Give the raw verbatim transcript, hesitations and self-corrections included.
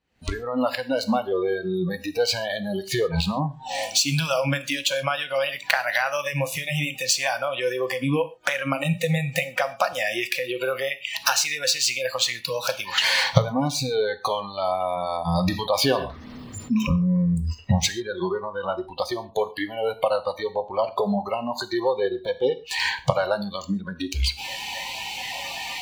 Libro en la agenda es mayo del veintitrés en elecciones, ¿no? Sin duda, un veintiocho de mayo que va a ir cargado de emociones y de intensidad, ¿no? Yo digo que vivo permanentemente en campaña y es que yo creo que así debe ser si quieres conseguir tus objetivos. Además, eh, con la Diputación, conseguir el gobierno de la Diputación por primera vez para el Partido Popular como gran objetivo del P P para el año dos mil veintitrés.